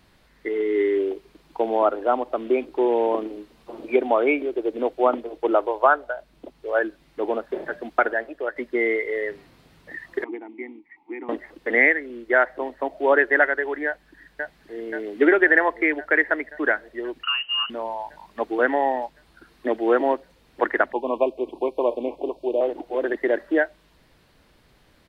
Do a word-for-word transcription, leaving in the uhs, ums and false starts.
eh, como arriesgamos también con, con Guillermo Abello, que terminó jugando por las dos bandas. Yo a él lo conocí hace un par de añitos, así que eh, creo que también pudieron tener y ya son, son jugadores de la categoría. Eh, yo creo que tenemos que buscar esa mixtura. Yo, no, no podemos, no podemos, porque tampoco nos da el presupuesto para tener todos los jugadores, jugadores de jerarquía.